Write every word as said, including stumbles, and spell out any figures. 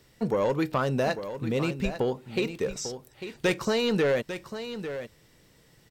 world, we find that world, we many, find people that many people hate this. Hate they claim they're they claim they're